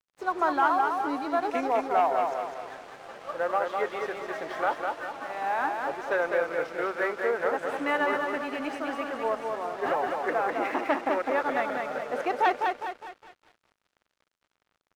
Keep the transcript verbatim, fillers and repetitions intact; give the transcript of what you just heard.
Nochmal lang, wie war das? King of Flowers. Und dann mache ich hier, die ist jetzt ein bisschen flach. Ja. Das ist dann mehr so eine Schnürsenkel. Ne? Das ist mehr damit für die, die nicht so eine dicke Wurst wollen. Genau. Genau. Faire Menge. Es gibt halt